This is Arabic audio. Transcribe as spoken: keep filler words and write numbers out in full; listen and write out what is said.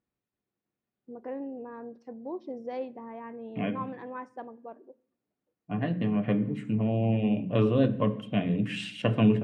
المكان ما بتحبوش ازاي؟ ده يعني نوع عادي. من انواع السمك برضو. عادي ما بحبوش، إن هو أذواق برضه يعني، مش شايف.